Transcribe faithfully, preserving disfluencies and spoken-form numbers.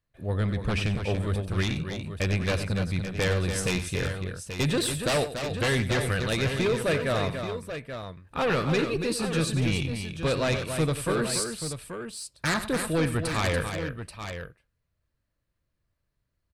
we're going to be pushing over three. I think that's going to be fairly safe here. It just felt very different. Like, it feels like, um, I don't know, maybe this is just me, but like for the first, after Floyd retired,